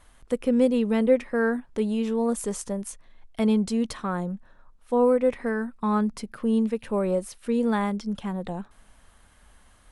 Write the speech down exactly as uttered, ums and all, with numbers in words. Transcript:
The committee rendered her the usual assistance, and in due time forwarded her on to Queen Victoria's free land in Canada.